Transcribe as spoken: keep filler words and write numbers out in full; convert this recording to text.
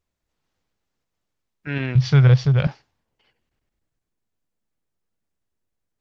嗯，是的，是的。